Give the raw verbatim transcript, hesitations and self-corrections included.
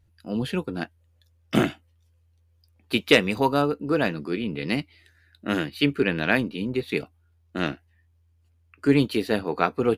面白くない。ちっちゃいミホガぐらいのグリーンでね、うん、シンプルなラインでいいんですよ。うん。グリーン小さい方がアプロー